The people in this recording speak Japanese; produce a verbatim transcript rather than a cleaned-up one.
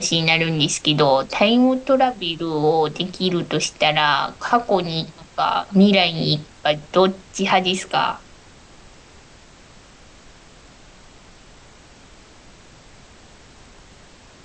になるんですけど、タイムトラベルをできるとしたら、過去に行くか、未来に行くか、どっち派ですか？